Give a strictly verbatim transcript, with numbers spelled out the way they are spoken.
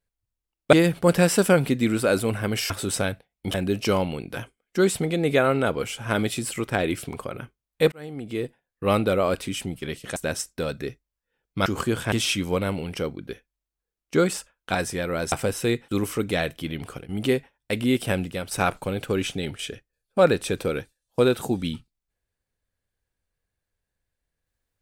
متاسفم که دیروز از اون همه مخصوصا این کنده جا موندم. جویس میگه نگران نباش، همه چیز رو تعریف میکنم. ابراهیم میگه ران داره آتیش میگیره که دست داده. مشوخی و خنده شیوانم اونجا بوده. جویس قضیه رو از قفسه ظروف رو گردگیری میکنه. میگه اگه یکم دیگه هم صبر کنی طوریش نمیشه. حالت چطوره؟ خودت خوبی؟